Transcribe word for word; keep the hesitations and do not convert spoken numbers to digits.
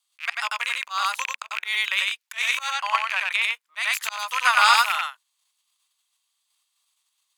ਮੈਂ ਆਪਣੀ passbook update ਲਈ ਕਈ ਵਾਰ ਆਨ ਕਰਕੇ ਬੈਂਕ ਸਟਾਫ ਤੋਂ ਨਾਰਾਜ਼ ਹਾਂ।